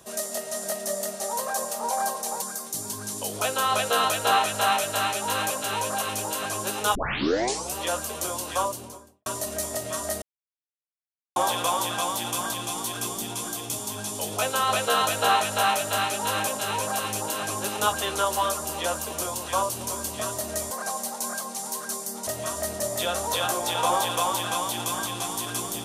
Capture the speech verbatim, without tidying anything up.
Nothing I want, just to move on. Just, just, just, just, just.